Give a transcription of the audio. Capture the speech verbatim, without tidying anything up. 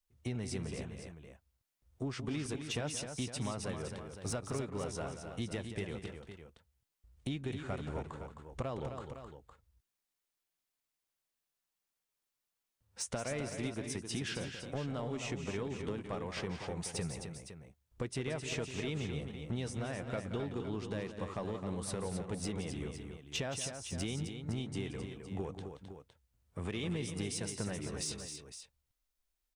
и на земле. Уж близок час, и тьма зовет. Закрой глаза, идя вперед. Игорь Хардвок. Пролог. Стараясь двигаться тише, он на ощупь брел вдоль поросшей мхом стены. Потеряв счет времени, не зная, как долго блуждает по холодному сырому подземелью. Час, день, неделю, год. Время здесь остановилось.